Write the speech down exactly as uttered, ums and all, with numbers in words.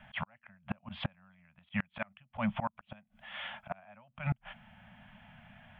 record that was set earlier this year. It's down two point four percent uh, at open.